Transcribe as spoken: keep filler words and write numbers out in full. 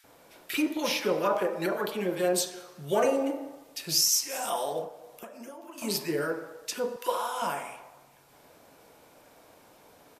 People show up at networking events wanting to sell, but nobody is there to buy.